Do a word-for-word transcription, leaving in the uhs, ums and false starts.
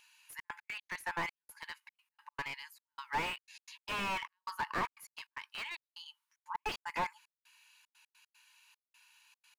So I'm pretty sure somebody else could have picked up on it as well, right? And I was like, I need to get my energy right. Like, I need